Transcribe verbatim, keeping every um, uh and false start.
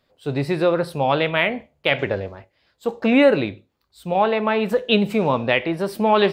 So this is our small mi and capital Mi. So clearly small mi is an infimum, that is the smallest